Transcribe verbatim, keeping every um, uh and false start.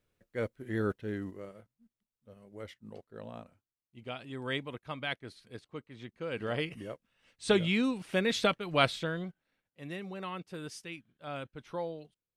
up here to uh, uh, Western North Carolina. You got you were able to come back as as quick as you could, right? Yep. So yep. you finished up at Western, and then went on to the state uh, patrol